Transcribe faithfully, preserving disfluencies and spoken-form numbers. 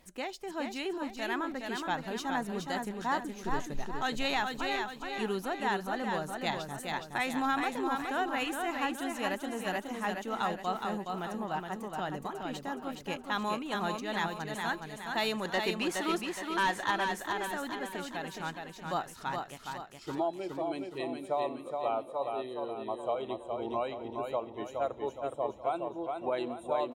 گشت حاجی محترمم به کشورهایشان از مدت قبل شروع شده. حاجی افغان این روزا در حال بازگشت هستند. فیض محمد مختار رئیس حج و زیارت وزارت حج و اوقاف حکومت موقت طالبان پیشتر گفت که تمامی حاجیان افغانستان طی مدت بیست روز از عربستان سعودی به کشورشان باز خواهند گشت. شما می‌فهمید که امسال در مسائل کرونایی که دو سال پیشتر بود سال بند بود و امسال